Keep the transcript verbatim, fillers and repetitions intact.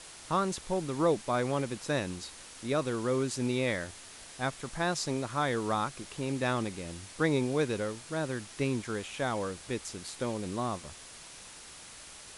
Hans pulled the rope by one of its ends. The other rose in the air. After passing the higher rock, it came down again, bringing with it a rather dangerous shower of bits of stone and lava.